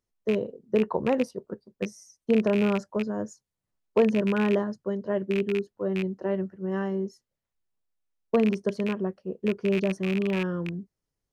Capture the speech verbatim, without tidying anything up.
de del comercio, porque, pues, si entran nuevas cosas, pueden ser malas, pueden traer virus, pueden traer enfermedades, pueden distorsionar la que lo que ya se venía